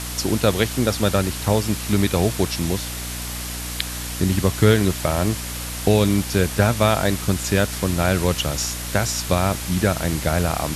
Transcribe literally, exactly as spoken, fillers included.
zu unterbrechen, dass man da nicht tausend Kilometer hochrutschen muss, bin ich über Köln gefahren und äh, da war ein Konzert von Nile Rodgers. Das war wieder ein geiler Abend.